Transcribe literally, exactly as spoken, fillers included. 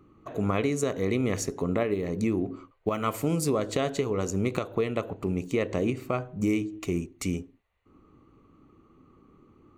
kumaliza elimu ya sekondari ya juu, wanafunzi wachache hulazimika kwenda kutumikia taifa J K T.